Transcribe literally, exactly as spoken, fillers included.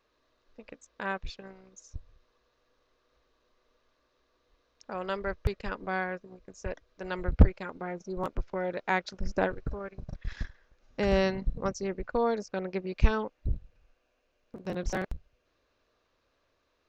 I think it's options. Oh, number of pre-count bars, and you can set the number of pre-count bars you want before it actually start recording. And once you hit record, it's going to give you a count. And then it starts.